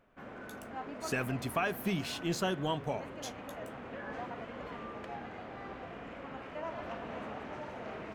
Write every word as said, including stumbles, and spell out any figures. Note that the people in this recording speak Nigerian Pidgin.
seventy-five fish inside one pot.